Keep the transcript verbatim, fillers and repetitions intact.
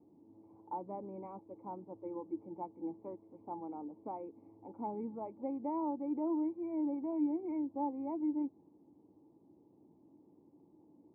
Uh, then the announcement comes that they will be conducting a search for someone on the site, and Carly's like, they know, they know we're here, they know you're here, Sonny, everything.